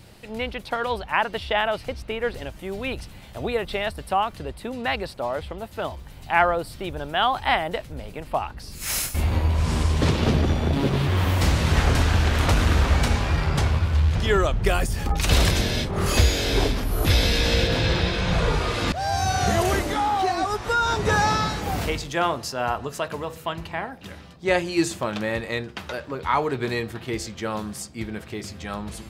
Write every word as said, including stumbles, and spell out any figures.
Ninja Turtles Out of the Shadows hits theaters in a few weeks, and we had a chance to talk to the two megastars from the film, Arrow's Stephen Amell and Megan Fox. Gear up, guys. Here we go! Cowabunga! Casey Jones uh, looks like a real fun character. Yeah, he is fun, man. And uh, look, I would have been in for Casey Jones even if Casey Jones